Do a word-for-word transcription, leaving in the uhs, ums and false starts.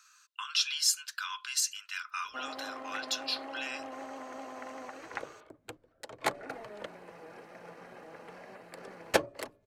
Anschließend gab es in der Aula der alten Schule